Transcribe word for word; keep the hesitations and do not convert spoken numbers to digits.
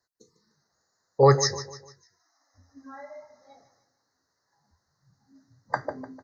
ocho.